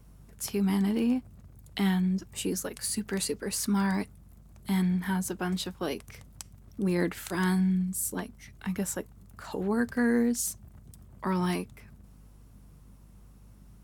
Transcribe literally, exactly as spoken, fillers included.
It's humanity. And she's like super, super smart and has a bunch of like weird friends, like I guess like coworkers or like